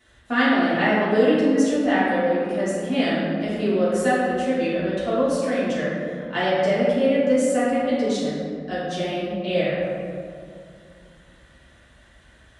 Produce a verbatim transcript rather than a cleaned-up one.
Finally, I have alluded to Mister Thackeray because to him, if he will accept the tribute of a total stranger, I have dedicated this second edition of Jane Eyre.